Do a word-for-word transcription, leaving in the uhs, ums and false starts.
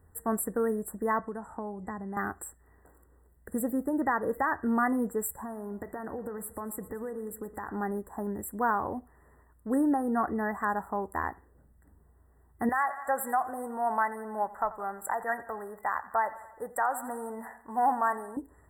responsibility to be able to hold that amount. Because if you think about it, if that money just came, but then all the responsibilities with that money came as well, we may not know how to hold that. And that does not mean more money, more problems. I don't believe that. But it does mean more money